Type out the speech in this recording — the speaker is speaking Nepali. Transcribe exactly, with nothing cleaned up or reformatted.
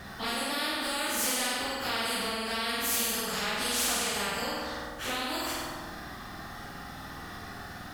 हनुमानगढ जिल्लाको कालीबंगान सिन्धु घाटी सभ्यताको प्रमुख